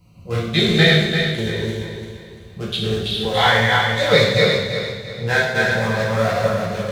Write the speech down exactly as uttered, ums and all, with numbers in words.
When you live into which is what I am doing, and that's one of